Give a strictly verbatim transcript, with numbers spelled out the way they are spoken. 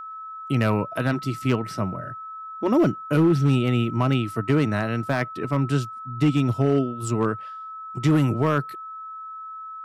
you know, an empty field somewhere. Well, no one owes me any money for doing that. In fact, if I'm just digging holes or doing work,